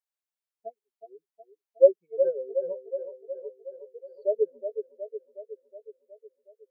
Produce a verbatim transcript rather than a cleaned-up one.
breaking a mirror,